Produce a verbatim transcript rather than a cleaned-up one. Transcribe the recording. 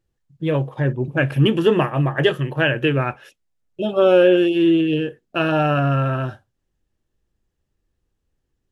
要快不快？肯定不是马，马就很快了，对吧？那么呃，